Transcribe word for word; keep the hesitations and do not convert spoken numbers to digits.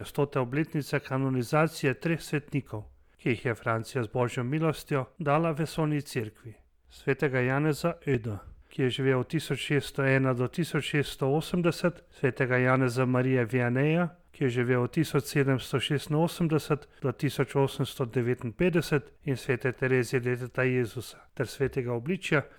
stote obletnice kanonizacije treh svetnikov, ki jih je Francija z božjo milostjo dala vesoljni cerkvi. Svetega Janeza Eda, ki je živel od tisoč šeststo ena do tisoč šeststo osemdeset, svetega Janeza Marija Vianeja, ki je živel od tisoč sedemsto šestinosemdeset do tisoč osemsto devetinpetdeset in svete Terezije deteta Jezusa, ter svetega obličja,